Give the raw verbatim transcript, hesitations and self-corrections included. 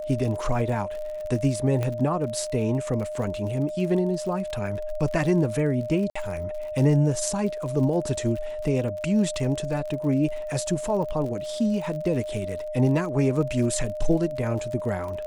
He then cried out that these men had not abstained from affronting him even in his lifetime, but that in the very daytime, and in the sight of the multitude, they had abused him to that degree as to fall upon what he had dedicated, and in that way of abuse had pulled it down to the ground.